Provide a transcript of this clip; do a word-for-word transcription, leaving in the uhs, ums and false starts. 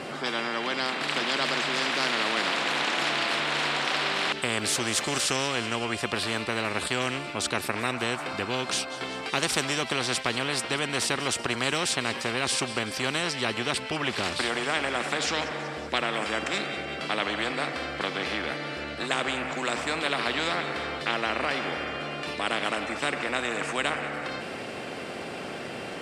Pero enhorabuena, señora presidenta, enhorabuena. En su discurso, el nuevo vicepresidente de la región, Óscar Fernández, de Vox, ha defendido que los españoles deben de ser los primeros en acceder a subvenciones y ayudas públicas. Prioridad en el acceso para los de aquí a la vivienda protegida. La vinculación de las ayudas al arraigo para garantizar que nadie de fuera